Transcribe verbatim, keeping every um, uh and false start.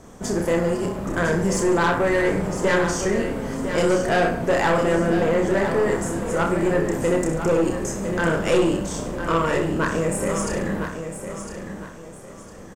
To the family um, history library down the street and look up the Alabama marriage records so I can get a definitive date, um, age on my ancestor.